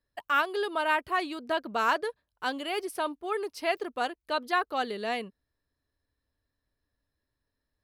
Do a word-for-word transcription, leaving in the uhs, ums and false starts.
आङ्ग्ल मराठा युद्धक बाद अङ्गरेज सम्पूर्ण क्षेत्र पर कब्जा कऽ लेलनि।